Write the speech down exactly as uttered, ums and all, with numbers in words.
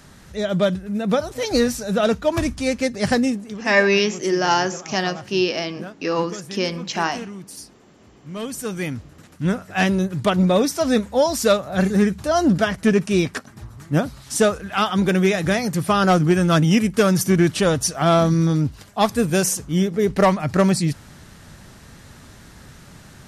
Ja, but but the thing is, hulle kom met die cake het, ek gaan nie Harry's, Ila's, Kanofki and yours Kin Chai. Most of them. No? And but most of them also returned back to the cake. No? So I'm going to be going to find out whether or not he returns to the church. Um, after this, he, he prom- I promise you.